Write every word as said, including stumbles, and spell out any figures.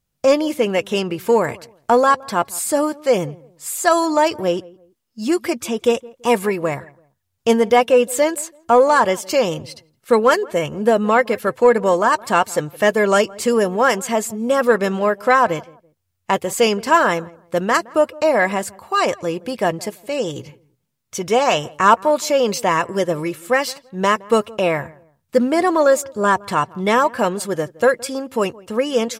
anything that came before it. A laptop so thin, so lightweight, you could take it everywhere. In the decades since, a lot has changed. For one thing, the market for portable laptops and Featherlight two in ones has never been more crowded. At the same time, the MacBook Air has quietly begun to fade. Today, Apple changed that with a refreshed MacBook Air. The minimalist laptop now comes with a thirteen point three inch